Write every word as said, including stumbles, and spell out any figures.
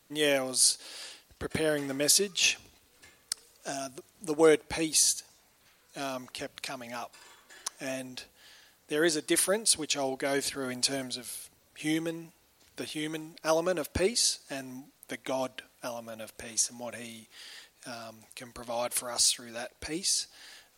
Yeah, I was preparing the message. Uh, the, the word peace um, kept coming up. And there is a difference, which I'll go through in terms of human, the human element of peace and the God element of peace and what he um, can provide for us through that peace.